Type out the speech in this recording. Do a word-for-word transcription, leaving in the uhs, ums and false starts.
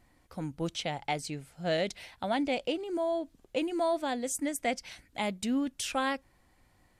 kombucha, as you've heard. I wonder, any more, any more of our listeners that uh, do try